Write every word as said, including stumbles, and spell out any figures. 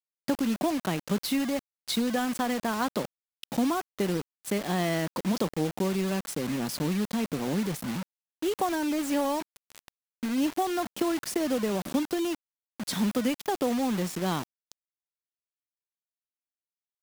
特に今回途中で中断された後、困ってる、えー、元高校留学生にはそういうタイプが多いですね。いい子なんですよ。日本の教育制度では本当にちゃんとできたと思うんですが、